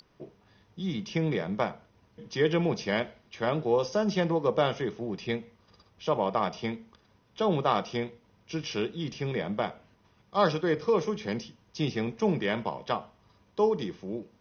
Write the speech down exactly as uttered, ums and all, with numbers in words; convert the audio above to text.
一厅联办。截至目前，全国三千多个办税服务厅、社保大厅、政务大厅支持一厅联办，二是对特殊群体进行重点保障，兜底服务。